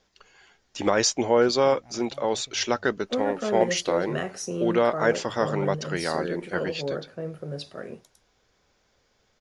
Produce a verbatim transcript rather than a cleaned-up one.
Die meisten Häuser sind aus Schlackebeton-Formstein oder einfacheren Materialien errichtet.